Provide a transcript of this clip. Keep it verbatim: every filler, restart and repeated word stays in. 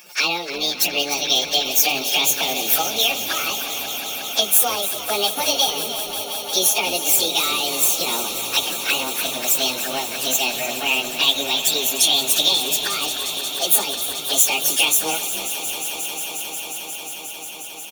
I don't need to relitigate David Stern's dress code in full here. Why? It's like, when they put it in, you started to see guys, you know, I, I don't think it was the end of the world if these guys were wearing baggy white tees and chains to games, but it's like, they start to dress a little